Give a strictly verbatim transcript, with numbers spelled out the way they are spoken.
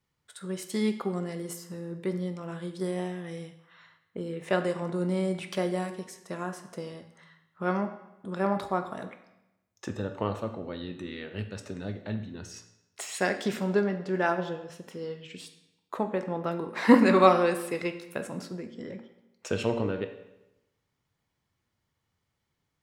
touristique où on allait se baigner dans la rivière et, et faire des randonnées, du kayak, et cetera. C'était vraiment, vraiment trop incroyable. C'était la première fois qu'on voyait des raies pastenagues albinos. C'est ça, qui font deux mètres de large. C'était juste complètement dingo de voir ces raies qui passent en dessous des kayaks. Sachant qu'on avait